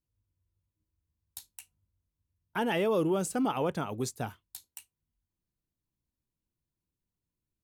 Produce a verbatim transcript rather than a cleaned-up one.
Ana yawan ruwan sama a watan Agusta.